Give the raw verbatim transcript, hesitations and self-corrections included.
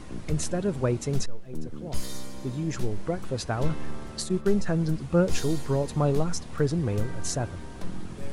Instead of waiting till eight o'clock, the usual breakfast hour, Superintendent Birchall brought my last prison meal at seven.